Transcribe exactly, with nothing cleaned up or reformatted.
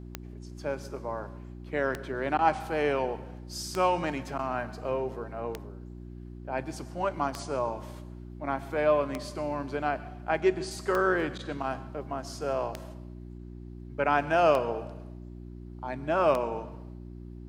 It's a test of our character. And I fail so many times over and over. I disappoint myself when I fail in these storms, and I, I get discouraged in my, of myself. But I know, I know